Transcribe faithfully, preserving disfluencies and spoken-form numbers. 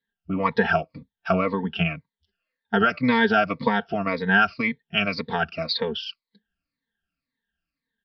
We want to help, however we can. I recognize I have a platform as an athlete and as a podcast host.